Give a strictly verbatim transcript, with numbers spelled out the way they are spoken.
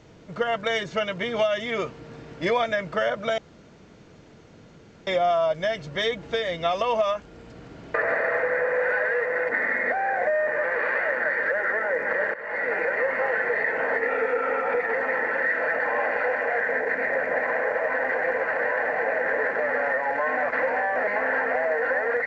Crab legs from the B Y U. You want them crab legs? Uh, next big thing. Aloha.